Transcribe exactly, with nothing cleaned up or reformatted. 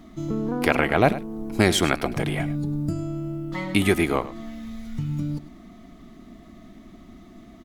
que regalar es una tontería. Y yo digo,